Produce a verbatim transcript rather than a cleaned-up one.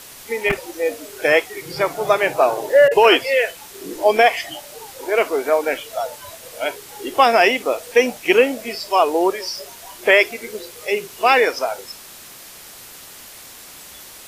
Eminentemente técnico, isso é fundamental. Dois, honesto. Primeira coisa é a honestidade. Né? E Parnaíba tem grandes valores técnicos em várias áreas.